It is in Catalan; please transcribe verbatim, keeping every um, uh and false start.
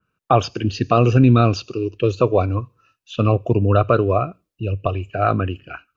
Els principals animals productors de guano són el cormorà peruà i el pelicà americà.